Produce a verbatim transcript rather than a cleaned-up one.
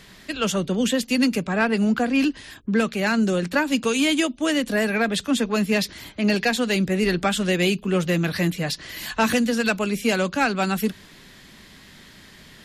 Los autobuses tienen que parar en un carril bloqueando el tráfico y ello puede traer graves consecuencias en el caso de impedir el paso de vehículos de emergencias. Agentes de la policía local van a circular